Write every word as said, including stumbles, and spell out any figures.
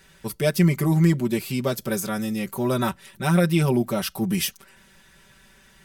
Pod piatimi kruhmi bude chýbať pre zranenie kolena. Nahradí ho Lukáš Kubiš.